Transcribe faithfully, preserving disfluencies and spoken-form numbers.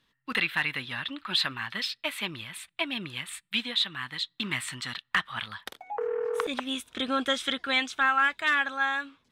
O tarifário da Yorn com chamadas, S M S, M M S, videochamadas e Messenger à borla. Serviço de perguntas frequentes, fala a Carla.